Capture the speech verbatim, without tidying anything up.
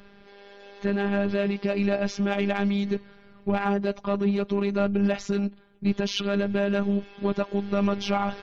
تناهى ذلك إلى أسماع العميد، وعادت قضية رضا بن الحسن لتشغل باله وتقض مضجعه.